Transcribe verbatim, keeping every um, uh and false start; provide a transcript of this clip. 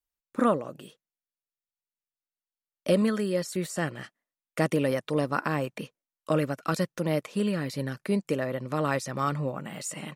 Prologi. Emily ja Susanna, kätilö ja tuleva äiti, olivat asettuneet hiljaisina kynttilöiden valaisemaan huoneeseen.